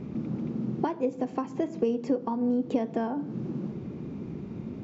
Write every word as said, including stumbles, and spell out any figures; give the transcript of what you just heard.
What is the fastest way to Omni Theatre?